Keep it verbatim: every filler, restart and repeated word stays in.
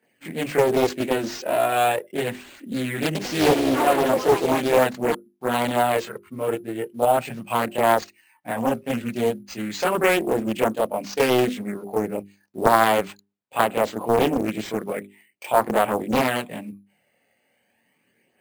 intro this because uh, if you didn't see any on social media where Brian and I sort of promoted the launch of the podcast, and one of the things we did to celebrate was we jumped up on stage and we recorded a live podcast recording where we just sort of like talk about how we met and